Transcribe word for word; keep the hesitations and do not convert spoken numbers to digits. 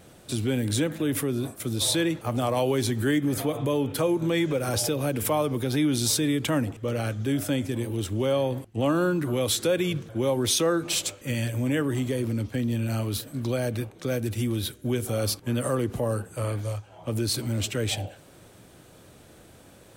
This has been exemplary for the for the city. I've not always agreed with what Bo told me, but I still had to follow because he was the city attorney. But I do think that it was well learned, well studied, well researched, and whenever he gave an opinion, and I was glad that glad that he was with us in the early part of uh, of this administration.